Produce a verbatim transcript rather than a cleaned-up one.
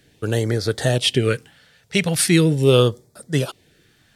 Her name is attached to it. People feel the the